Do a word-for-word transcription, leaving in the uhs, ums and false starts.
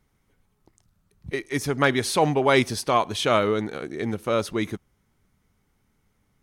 it's a, maybe a somber way to start the show and in the first week of